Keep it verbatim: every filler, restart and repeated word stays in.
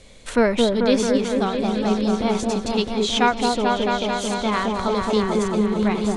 First, Odysseus thought that it might be best to take his sharp sword and stab Polyphemus in the breast.